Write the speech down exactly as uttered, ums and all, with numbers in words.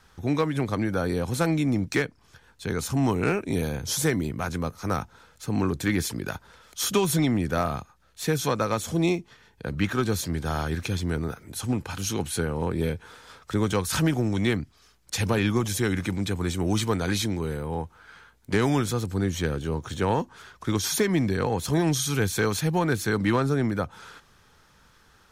공감이 좀 갑니다. 예, 허상기님께 저희가 선물, 예, 수세미 마지막 하나 선물로 드리겠습니다. 수도승입니다. 세수하다가 손이 미끄러졌습니다. 이렇게 하시면 선물 받을 수가 없어요. 예. 그리고 저 삼이공구님, 제발 읽어주세요. 이렇게 문자 보내시면 오십 원 날리신 거예요. 내용을 써서 보내주셔야죠. 그죠? 그리고 수세미인데요. 성형수술 했어요. 세 번 했어요. 미완성입니다.